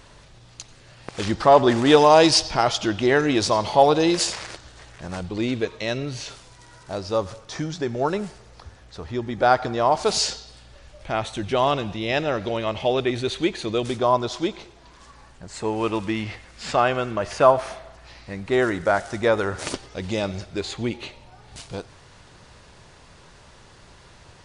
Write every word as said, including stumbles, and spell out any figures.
As you probably realize, Pastor Gary is on holidays, and I believe it ends as of Tuesday morning, so he'll be back in the office. Pastor John and Deanna are going on holidays this week, so they'll be gone this week. And so it'll be Simon, myself, and Gary back together again this week. But